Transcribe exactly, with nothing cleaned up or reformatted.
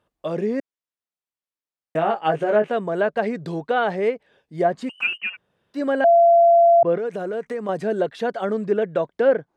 अरे! या आजाराचा मला काही धोका आहे याची ती मला बरं झालं ते माझ्या लक्षात आणून दिलंत डॉक्टर.